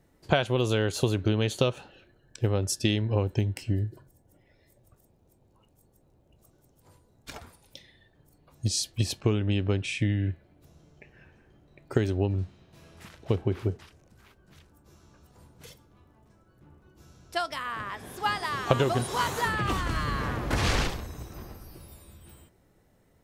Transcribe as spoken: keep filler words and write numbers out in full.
Patch, what is there? Supposed to be Blue Mage stuff? Here on Steam. Oh, thank you. You, you spoiled me a bunch, you crazy woman. Wait, wait, wait. Hadouken.